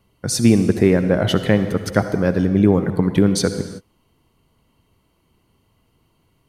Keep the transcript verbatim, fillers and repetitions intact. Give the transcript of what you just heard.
svinbeteende är så kränkt att skattemedel i miljoner kommer till undsättning.